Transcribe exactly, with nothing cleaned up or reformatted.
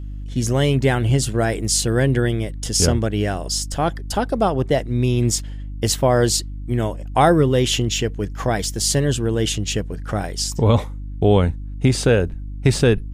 he's laying down his right and surrendering it to yeah. somebody else. Talk talk about what that means as far as, you know, our relationship with Christ, the sinner's relationship with Christ. Well, boy, he said, he said,